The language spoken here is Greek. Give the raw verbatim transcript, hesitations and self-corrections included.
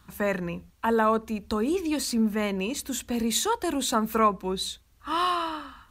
φέρνει, αλλά ότι το ίδιο συμβαίνει στους περισσότερους ανθρώπους.